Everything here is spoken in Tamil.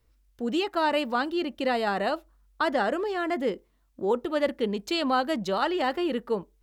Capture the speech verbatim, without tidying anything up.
புதிய காரை வாங்கியிருக்கிறாய், ஆரவ்! அது அருமையானது, ஓட்டுவதற்கு நிச்சயமாக ஜாலியாக இருக்கும்.